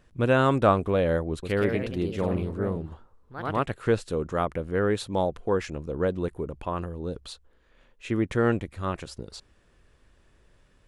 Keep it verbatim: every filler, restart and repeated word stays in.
Madame Danglars was, was carried, carried into the adjoining room. room. Monte Cristo dropped a very small portion of the red liquid upon her lips. She returned to consciousness.